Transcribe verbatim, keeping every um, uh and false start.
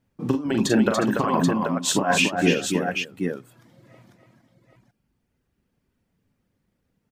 Bloomington.com slash give.